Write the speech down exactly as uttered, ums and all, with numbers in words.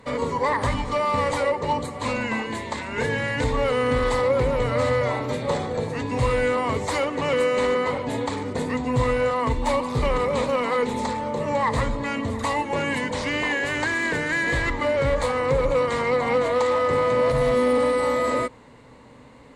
راح الغالب الطيبة بدوى يا زمان بدوى يا بخت واحد منكم يجيبه.